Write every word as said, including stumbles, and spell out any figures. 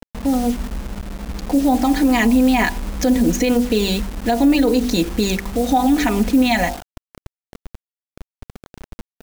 คือกูคงต้องทำงานที่เนี่ยจนถึงสิ้นปีแล้วก็ไม่รู้อีกกี่ปีกูคงต้องทำที่เนี่ยแหละ